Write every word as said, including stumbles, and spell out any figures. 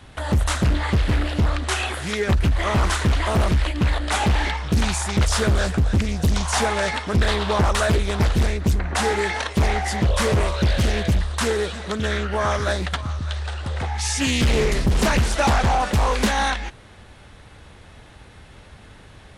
Yeah, uh, uh D C chillin', P G chillin'. My name Wale and I came to get it, came to get it, came to get it. My name Wale. Shit, type start off oh nine.